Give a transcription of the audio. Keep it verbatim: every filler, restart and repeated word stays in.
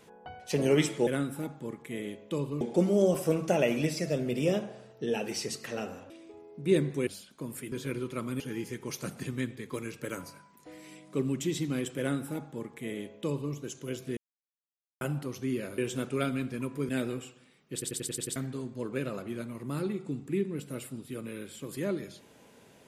Señor obispo, esperanza porque todo... ¿Cómo afronta la Iglesia de Almería la desescalada? Bien, pues, con fin de ser de otra manera, se dice constantemente con esperanza. Con muchísima esperanza porque todos, después de tantos días, naturalmente no pueden, estando volver a la vida normal y cumplir nuestras funciones sociales.